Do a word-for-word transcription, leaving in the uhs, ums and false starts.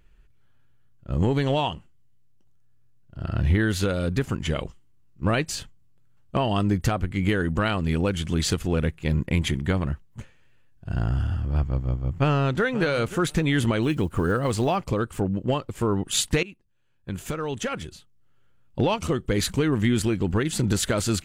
Uh, moving along. Uh, here's a different Joe. Writes, oh, on the topic of Gary Brown, the allegedly syphilitic and ancient governor. Uh, bah, bah, bah, bah, bah. During the first ten years of my legal career, I was a law clerk for one, for state and federal judges. A law clerk basically reviews legal briefs and discusses